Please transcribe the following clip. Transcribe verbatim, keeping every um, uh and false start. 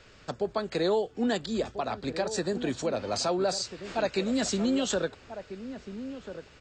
Zapopan creó una guía para aplicarse dentro y fuera de las aulas para que niñas y niños se